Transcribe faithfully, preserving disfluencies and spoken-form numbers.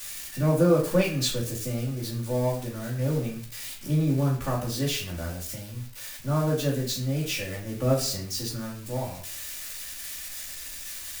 And although acquaintance with a thing is involved in our knowing any one proposition about a thing, knowledge of its nature in the above sense is not involved.